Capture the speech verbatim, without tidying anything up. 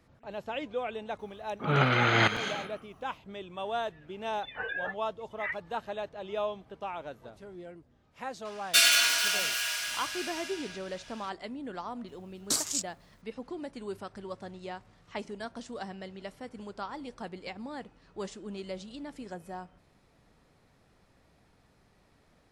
أنا سعيد لأعلن لكم الآن الدولة التي تحمل مواد بناء ومواد أخرى قد دخلت اليوم قطاع غزة. عقب هذه الجولة اجتمع الأمين العام للأمم المتحدة بحكومة الوفاق الوطنية حيث ناقشوا أهم الملفات المتعلقة بالإعمار وشؤون اللاجئين في غزة.